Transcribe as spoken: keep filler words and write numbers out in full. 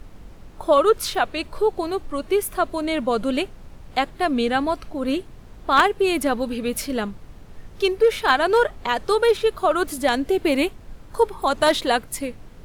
খরচ সাপেক্ষ কোনো প্রতিস্থাপনের বদলে একটা মেরামত করেই পার পেয়ে যাব ভেবেছিলাম, কিন্তু সারানোর এত বেশি খরচ জানতে পেরে খুব হতাশ লাগছে।